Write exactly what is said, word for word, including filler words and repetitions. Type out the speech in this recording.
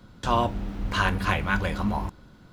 ชอบทานไข่มากเลยครับหมอ